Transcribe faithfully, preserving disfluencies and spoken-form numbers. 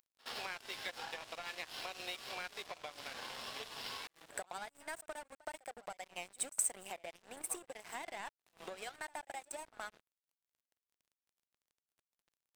menikmati kesejahteraannya, menikmati pembangunannya. Kepala Dinas Perabotan Kabupaten Nganjuk Sri Hadari Ningsih berharap Boyong Nata Praja mampu